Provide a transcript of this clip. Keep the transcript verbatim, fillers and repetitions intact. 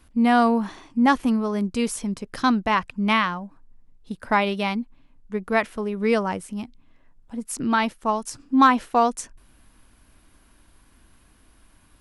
"No, nothing will induce him to come back now," he cried again, regretfully realizing it. "But it's my fault, my fault."